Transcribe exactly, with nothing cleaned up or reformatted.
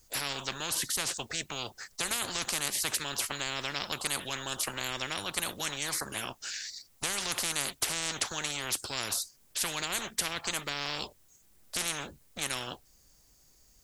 how the most successful people, they're not looking at six months from now. They're not looking at one month from now. They're not looking at one year from now. They're looking at ten, twenty years plus. So when I'm talking about getting, you know,